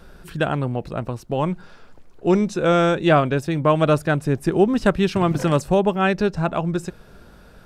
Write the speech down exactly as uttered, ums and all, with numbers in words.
viele andere Mobs einfach spawnen. Und äh, ja, und deswegen bauen wir das Ganze jetzt hier oben. Ich habe hier schon mal ein bisschen was vorbereitet, hat auch ein bisschen